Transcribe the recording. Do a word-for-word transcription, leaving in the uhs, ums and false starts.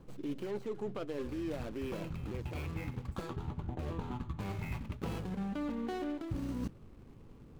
¿Y quién se ocupa del día a día de esta gente?